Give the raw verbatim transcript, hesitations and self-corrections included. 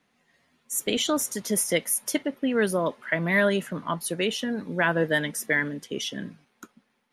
Spatial statistics typically result primarily from observation rather than experimentation.